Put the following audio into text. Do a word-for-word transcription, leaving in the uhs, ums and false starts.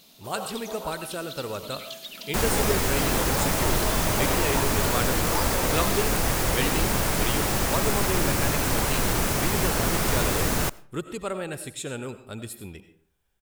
మాధ్యమిక పాఠశాల తర్వాత ఇండస్ట్రియల్ ట్రైనింగ్ ఇన్స్టిట్యూట్ మెషినరీ నిర్మాణం, ప్లంబింగ్, వెల్డింగ్ మరియు ఆటోమొబైల్ మెకానిక్స్ వంటి వివిధ సాహిత్యాలలో వృత్తిపరమైన శిక్షణను అందిస్తుంది.